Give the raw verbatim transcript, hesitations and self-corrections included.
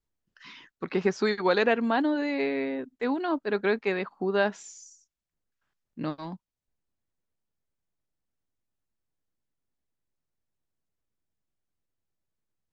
Porque Jesús igual era hermano de, de uno, pero creo que de Judas no.